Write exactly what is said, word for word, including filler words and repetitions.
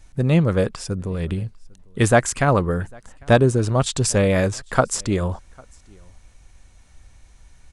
"The name of it," said the lady, "is Excalibur. That is as much to say as cut steel."